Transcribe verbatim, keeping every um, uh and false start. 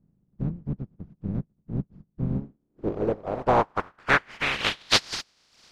Zu allem Anbau von